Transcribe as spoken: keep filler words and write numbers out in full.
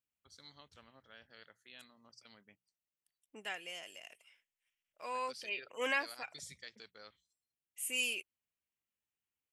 Pasemos a otra mejor, la de geografía no, no estoy muy bien. Dale, dale, dale. Ok, Entonces yo, una te vas a fa- física y estoy peor. Sí,